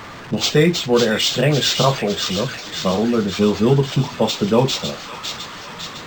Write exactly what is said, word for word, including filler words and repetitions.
Nog steeds worden er strenge straffen opgelegd, waaronder de veelvuldig toegepaste doodstraf.